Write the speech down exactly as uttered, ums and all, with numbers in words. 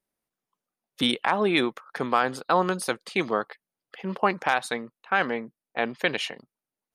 The alley-oop combines elements of teamwork, pinpoint passing, timing, and finishing.